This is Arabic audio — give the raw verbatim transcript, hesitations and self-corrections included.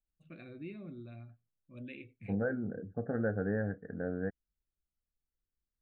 الفترة الإعدادية ولا ولا إيه؟ والله الفترة الإعدادية الإعدادية